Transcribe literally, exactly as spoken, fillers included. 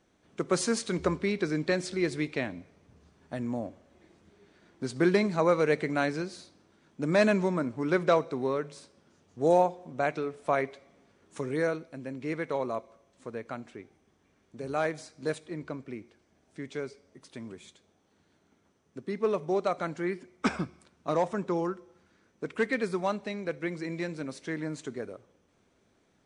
to persist and compete as intensely as we can, and more. This building, however, recognizes the men and women who lived out the words, war, battle, fight, for real, and then gave it all up for their country. Their lives left incomplete, futures extinguished. The people of both our countries are often told that cricket is the one thing that brings Indians and Australians together.